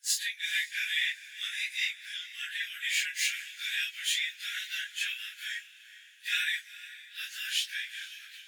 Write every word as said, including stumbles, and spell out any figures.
સિંગરે કરે મારી એક ફિલ્મ માટે ઓડિશન શરૂ કર્યા પછી તરત જ જવા ગયું ત્યારે હું હતાશ થઈ ગયો હતો.